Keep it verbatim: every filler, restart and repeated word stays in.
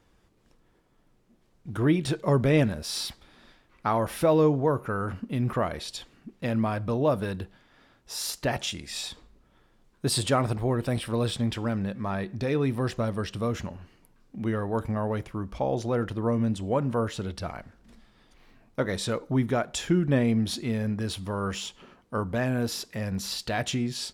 Greet Urbanus, our fellow worker in Christ, and my beloved Stachys. This is Jonathan Porter. Thanks for listening to Remnant, my daily verse-by-verse devotional. We are working our way through Paul's letter to the Romans, one verse at a time. Okay, so we've got two names in this verse, Urbanus and Stachys.